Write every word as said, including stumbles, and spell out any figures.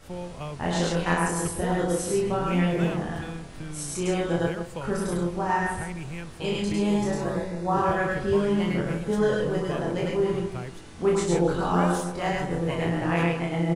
I shall cast a spell to sweep on Mariana, steal the crystal flask, empty it of water of healing, and refill it with a liquid which will cause death within a night and